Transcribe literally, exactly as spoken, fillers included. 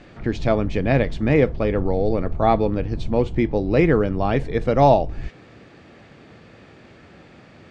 Doctors tell him genetics may have played a role in a problem that hits most people later in life, if at all.